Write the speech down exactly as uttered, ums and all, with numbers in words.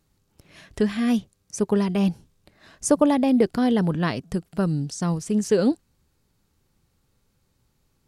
Thứ hai, sô-cô-la đen. Sô-cô-la đen được coi là một loại thực phẩm giàu dinh dưỡng.